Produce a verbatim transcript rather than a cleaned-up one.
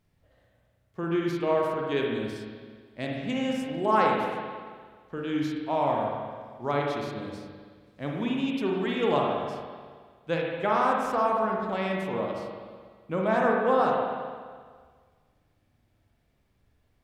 produced our forgiveness, and his life produced our righteousness. And we need to realize that God's sovereign plan for us, no matter what,